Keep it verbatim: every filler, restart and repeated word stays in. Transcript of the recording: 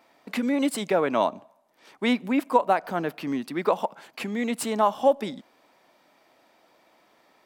a community going on. We, we've got that kind of community. We've got ho- community in our hobby.